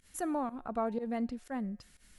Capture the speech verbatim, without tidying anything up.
some more about your inventive friend.